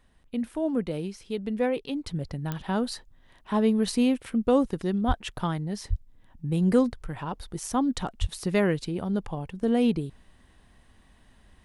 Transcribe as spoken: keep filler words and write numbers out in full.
In former days he had been very intimate in that house, having received from both of them much kindness, mingled perhaps with some touch of severity on the part of the lady.